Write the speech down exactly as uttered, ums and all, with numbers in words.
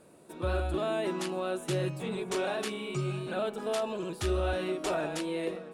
Par toi et moi c'est une vraie vie. Notre amour sera épanoui.